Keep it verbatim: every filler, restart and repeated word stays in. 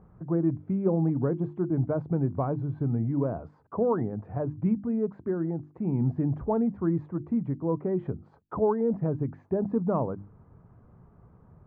Integrated fee-only registered investment advisors in the U S, Corient has deeply experienced teams in twenty-three strategic locations. Corient has extensive knowledge